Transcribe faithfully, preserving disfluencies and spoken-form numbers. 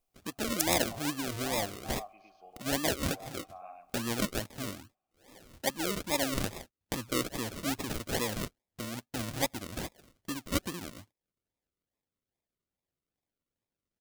It doesn't matter who your hero is. You're not Hitler, and you're not like him. At least not enough to go to a future success and happiness to the people.